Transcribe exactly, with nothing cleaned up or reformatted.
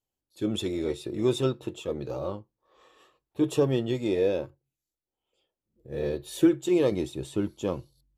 점 세 개가 있어요. 이것을 터치합니다. 터치하면 여기에 에, 설정이라는 게 있어요. 설정.